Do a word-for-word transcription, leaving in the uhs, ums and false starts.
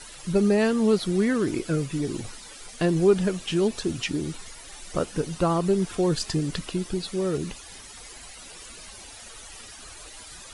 The man was weary of you, and would have jilted you, but that Dobbin forced him to keep his word.